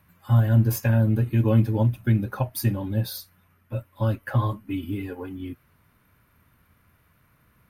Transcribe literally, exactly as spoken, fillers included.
I understand that you're going to want to bring the cops in on this, but I can't be here when you...